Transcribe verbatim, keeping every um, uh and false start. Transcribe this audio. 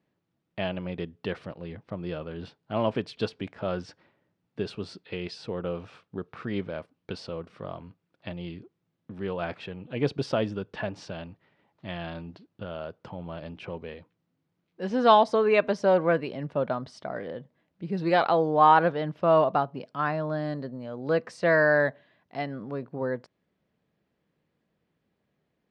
animated differently from the others. I don't know if it's just because this was a sort of reprieve episode from any real action, I guess, besides the Tensen and uh, Toma and Chobe. This is also the episode where the info dump started, because we got a lot of info about the island and the elixir and like where it's